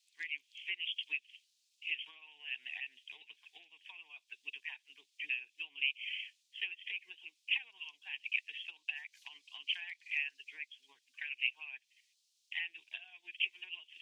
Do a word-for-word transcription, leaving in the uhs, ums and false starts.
really finished with his role and, and all the all the follow-up that would have happened, you know, normally. So it's taken us a hell of a long time to get this film back on, on track, and the directors worked incredibly hard. And uh, we've given it lots of